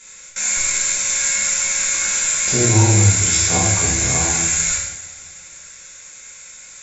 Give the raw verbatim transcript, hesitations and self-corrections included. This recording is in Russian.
Торговая приставка «да».